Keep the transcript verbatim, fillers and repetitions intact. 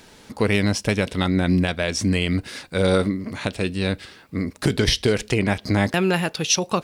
akkor én ezt egyáltalán nem nevezném hát egy ködös történetnek. Nem lehet, hogy sokak